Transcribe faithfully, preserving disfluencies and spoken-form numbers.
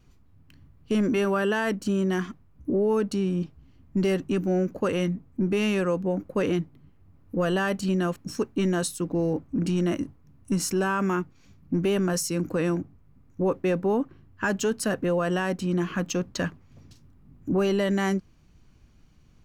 Himɓe wala diina wodi nder Ibonko'en be Yorubonko'en wala diina fuɗɗi nastugo diina Islama be Masinko'en woɓɓe bo ha jotta ɓe wala diina ha jotta. Wailana